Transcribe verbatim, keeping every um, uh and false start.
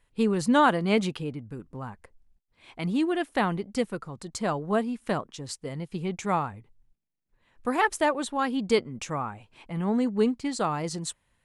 He was not an educated bootblack, and he would have found it difficult to tell what he felt just then if he had tried. Perhaps that was why he didn't try, and only winked his eyes and